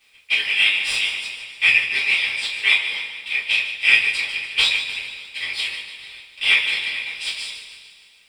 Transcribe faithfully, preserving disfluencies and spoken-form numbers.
Everything is seen, and it really has great water retention, and its one hundred percent comes from the endocrine system.